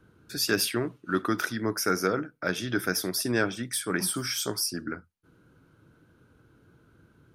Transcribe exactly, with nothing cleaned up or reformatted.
En association, le cotrimoxazole agit de façon synergique sur les souches sensibles.